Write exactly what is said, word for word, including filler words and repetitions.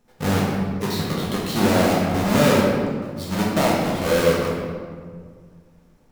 esse custo aqui é